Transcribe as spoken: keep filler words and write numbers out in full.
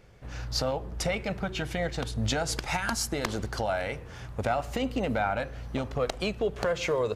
So take and put your fingertips just past the edge of the clay. Without thinking about it, you'll put equal pressure over the